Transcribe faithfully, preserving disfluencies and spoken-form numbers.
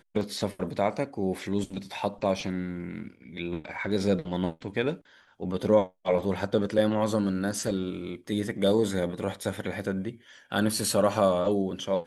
السفر بتاعتك، وفلوس بتتحط عشان ال- حاجة زي ضمانات وكده، وبتروح على طول. حتى بتلاقي معظم الناس اللي بتيجي تتجوز هي بتروح تسافر الحتت دي. أنا نفسي الصراحة، أو إن شاء الله